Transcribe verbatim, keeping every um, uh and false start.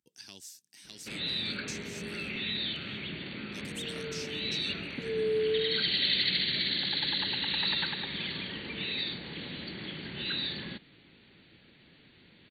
health, healthy way to frame, like it's not changing.